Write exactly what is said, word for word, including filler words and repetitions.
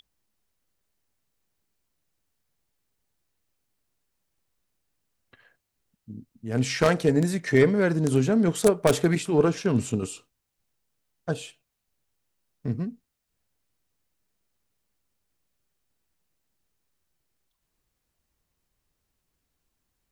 Yani şu an kendinizi köye mi verdiniz hocam yoksa başka bir işle uğraşıyor musunuz? Haş. Hı hı.